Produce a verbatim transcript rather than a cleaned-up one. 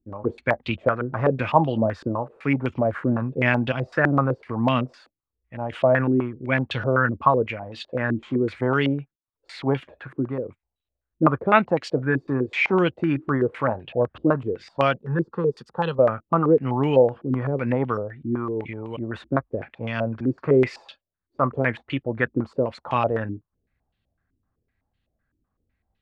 you know, respect each other. I had to humble myself, plead with my friend, and I sat on this for months, and I finally went to her and apologized, and she was very swift to forgive. Now, the context of this is surety for your friend, or pledges. But in this case, it's kind of an unwritten rule. When you have a neighbor, you, you, you respect that. And in this case, sometimes people get themselves caught in